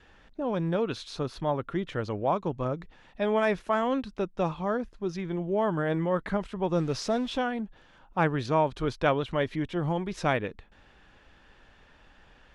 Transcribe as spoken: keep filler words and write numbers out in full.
No one noticed so small a creature as a wogglebug, and when I found that the hearth was even warmer and more comfortable than the sunshine, I resolved to establish my future home beside it.